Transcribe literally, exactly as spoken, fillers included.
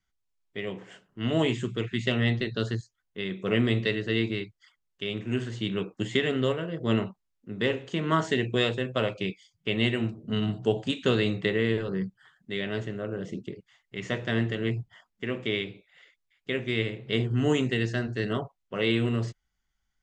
pero muy superficialmente, entonces eh, por ahí me interesaría que, que incluso si lo pusiera en dólares, bueno, ver qué más se le puede hacer para que genere un, un poquito de interés o de, de ganancia en dólares. Así que exactamente, Luis, creo que, creo que es muy interesante, ¿no? Por ahí uno